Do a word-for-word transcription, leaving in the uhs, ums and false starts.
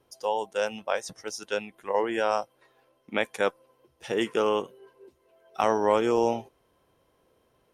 install then Vice President Gloria Macapagal-Arroyo